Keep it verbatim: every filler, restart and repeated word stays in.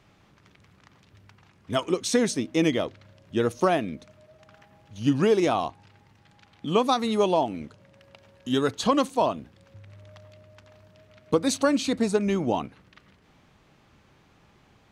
No, look, seriously, Inigo, you're a friend. You really are. Love having you along. You're a ton of fun. But this friendship is a new one.